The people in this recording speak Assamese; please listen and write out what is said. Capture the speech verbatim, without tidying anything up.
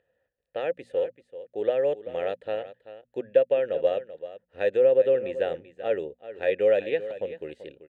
তাৰ পিছত কোলাৰত মাৰাঠা, কুদ্দাপাৰ নবাব, হায়দৰাবাদৰ নিজাম আৰু হায়দৰ আলীয়ে শাসন কৰিছিল।